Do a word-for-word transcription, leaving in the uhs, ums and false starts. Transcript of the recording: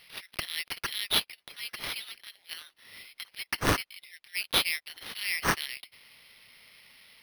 From time to time she complained of feeling unwell and went to sit in her great chair by the fireside.